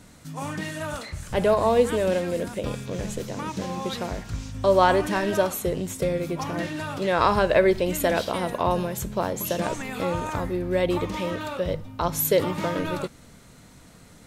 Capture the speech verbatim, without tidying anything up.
I don't always know what I'm going to paint when I sit down in front of a guitar. A lot of times I'll sit and stare at a guitar. You know, I'll have everything set up, I'll have all my supplies set up, and I'll be ready to paint, but I'll sit in front of the guitar.